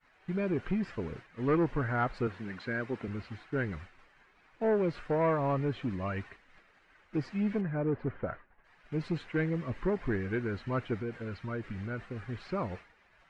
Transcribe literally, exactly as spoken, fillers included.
He met her peacefully, a little perhaps as an example to Missus Stringham. "Oh, as far on as you like." This even had its effect. Missus Stringham appropriated as much of it as might be meant for herself,